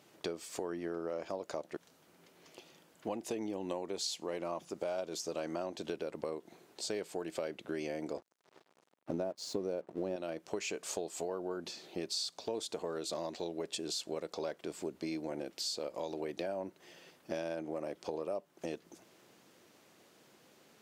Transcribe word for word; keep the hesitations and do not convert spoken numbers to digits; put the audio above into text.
for your uh, helicopter. One thing you'll notice right off the bat is that I mounted it at about, say, a forty-five degree angle. And that's so that when I push it full forward, it's close to horizontal, which is what a collective would be when it's uh, all the way down. And when I pull it up, it